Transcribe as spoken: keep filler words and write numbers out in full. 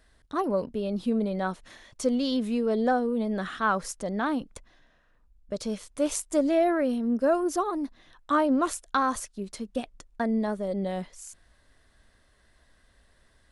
I won't be inhuman enough to leave you alone in the house tonight. But if this delirium goes on, I must ask you to get another nurse."